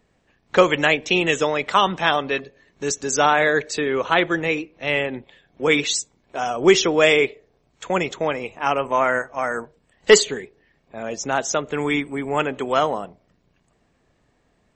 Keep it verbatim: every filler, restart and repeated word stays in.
COVID nineteen has only compounded this desire to hibernate and wish, uh, wish away twenty twenty out of our, our history. Uh, it's not something we, we want to dwell on.